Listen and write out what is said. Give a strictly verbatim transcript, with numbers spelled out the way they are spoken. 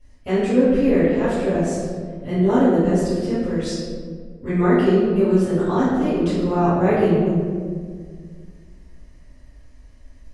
Andrew appeared half dressed, and not in the best of tempers, remarking it was an odd thing to go out riding when